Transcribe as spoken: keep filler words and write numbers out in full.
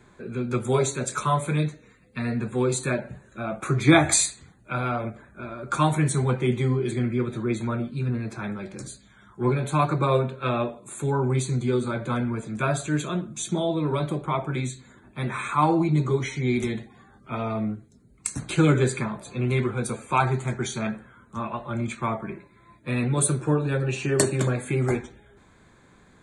the, the voice that's confident and the voice that uh, projects um, uh, confidence in what they do is going to be able to raise money even in a time like this. We're going to talk about uh, four recent deals I've done with investors on small little rental properties and how we negotiated um, killer discounts in the neighborhoods of five to ten percent uh, on each property. And most importantly, I'm going to share with you my favorite